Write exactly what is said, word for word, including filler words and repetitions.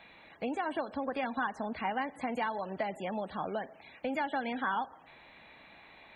林教授通过电话从台湾参加我们的节目讨论。林教授您好。